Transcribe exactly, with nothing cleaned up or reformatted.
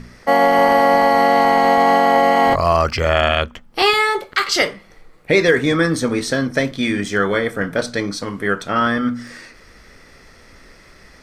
Project. And action. Hey there, humans, and we send thank yous your way for investing some of your time